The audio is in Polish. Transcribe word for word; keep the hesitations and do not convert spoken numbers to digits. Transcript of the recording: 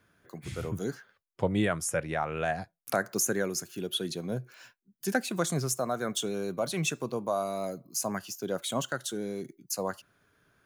komputerowych. Pomijam seriale. Tak, do serialu za chwilę przejdziemy. Ty tak się właśnie zastanawiam, czy bardziej mi się podoba sama historia w książkach, czy cała